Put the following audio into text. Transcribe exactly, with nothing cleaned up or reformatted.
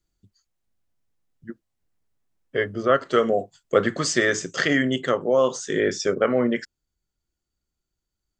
Du- Exactement. Bah, du coup, c'est c'est très unique à voir. C'est c'est vraiment une